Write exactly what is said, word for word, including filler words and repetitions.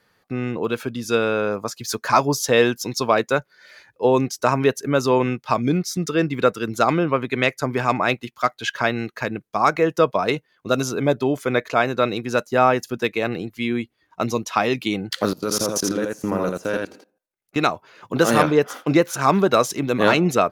oder für diese, was gibt's so, Karussells und so weiter. Und da haben wir jetzt immer so ein paar Münzen drin, die wir da drin sammeln, weil wir gemerkt haben, wir haben eigentlich praktisch kein, kein Bargeld dabei. Und dann ist es immer doof, wenn der Kleine dann irgendwie sagt, ja, jetzt wird er gerne irgendwie an so ein Teil gehen. Also das, das hast du letzten Mal erzählt. Genau. Und das ah, haben ja. wir jetzt, und jetzt haben wir das eben im ja. Einsatz.